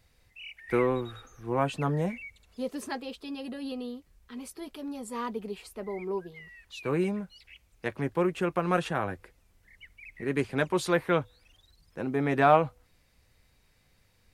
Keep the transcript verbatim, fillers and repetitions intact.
To voláš na mě? Je tu snad ještě někdo jiný? A nestoj ke mně zády, když s tebou mluvím. Stojím, jak mi poručil pan maršálek. Kdybych neposlechl, ten by mi dal...